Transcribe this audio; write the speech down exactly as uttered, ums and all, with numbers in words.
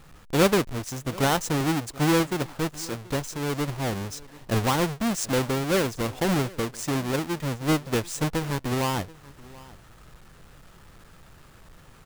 In other places the grass and weeds grew over the hearths of desolated homes, and wild beasts made their lairs where homely folk seemed lately to have lived their simple happy life.